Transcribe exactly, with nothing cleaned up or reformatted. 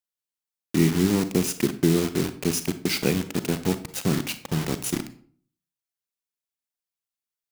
Je höher das Gebirge, desto beschränkter der Horizont, Unterziel.